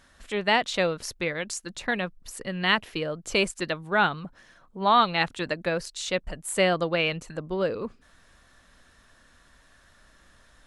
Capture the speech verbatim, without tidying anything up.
After that show of spirits, the turnips in that field tasted of rum, long after the ghost ship had sailed away into the blue.